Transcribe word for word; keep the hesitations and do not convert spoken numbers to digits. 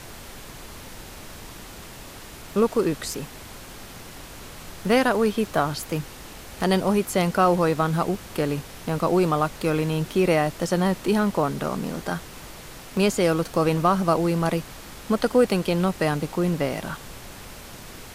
Luku yksi. Veera ui hitaasti. Hänen ohitseen kauhoi vanha ukkeli, jonka uimalakki oli niin kireä, että se näytti ihan kondoomilta. Mies ei ollut kovin vahva uimari, mutta kuitenkin nopeampi kuin Veera.